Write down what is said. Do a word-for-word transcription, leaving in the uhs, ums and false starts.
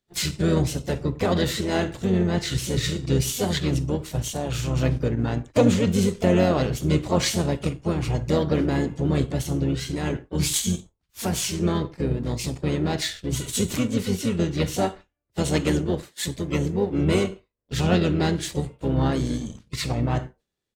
Un petit peu, on s'attaque au quart de finale. Premier match, il s'agit de Serge Gainsbourg face à Jean-Jacques Goldman. Comme je le disais tout à l'heure, mes proches savent à quel point j'adore Goldman. Pour moi, il passe en demi-finale aussi facilement que dans son premier match. Mais c'est très difficile de dire ça face à Gainsbourg, surtout Gainsbourg. Mais Jean-Jacques Goldman, je trouve, pour moi, il, je sais pas, il m'a